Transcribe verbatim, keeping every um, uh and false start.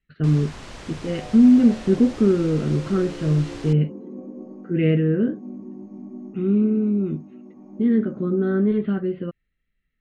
方もいて、うん、でもすごくあの感謝をしてくれる。うーん。ね、なんかこんなね、サービスは